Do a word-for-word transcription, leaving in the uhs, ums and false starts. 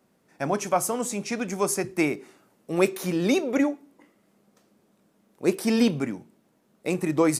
É motivação no sentido de você ter um equilíbrio, um equilíbrio entre dois